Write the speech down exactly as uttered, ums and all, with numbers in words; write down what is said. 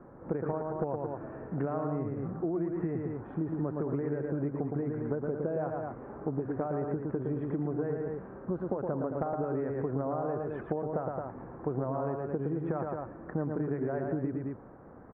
prehod po glavni ulici, šli smo se ogledati tudi kompleks V P T-ja, obiskali tudi Tržiški muzej. Gospod ambasador je poznavalec športa, poznavalec tržiča, k nam pride kdaj tudi